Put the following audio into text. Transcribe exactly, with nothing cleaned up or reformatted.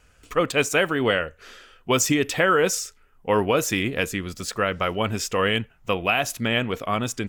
Protests everywhere. Was he a terrorist? Or was he, as he was described by one historian, the last man with honest